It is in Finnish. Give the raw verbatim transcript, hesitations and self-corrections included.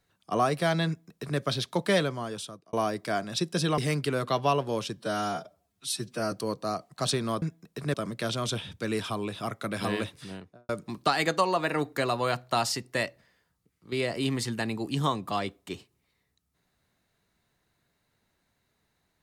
alaikäinen, että ne pääsisi kokeilemaan, jos sä oot alaikäinen. Sitten sillä on henkilö, joka valvoo sitä, sitä tuota kasinoa, että mikä se on se pelihalli, arkadehalli. Ne, ne. Mutta eikä tolla verukkeella voi ottaa sitten vie ihmisiltä niinku ihan kaikki.